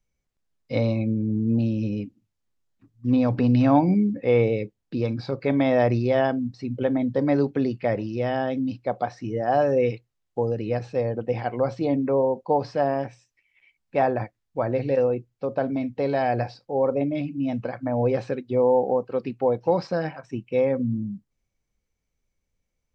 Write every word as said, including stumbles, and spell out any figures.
En mi, mi opinión, eh, pienso que me daría, simplemente me duplicaría en mis capacidades. Podría ser dejarlo haciendo cosas que a las cuales le doy totalmente la- las órdenes mientras me voy a hacer yo otro tipo de cosas. Así que mm,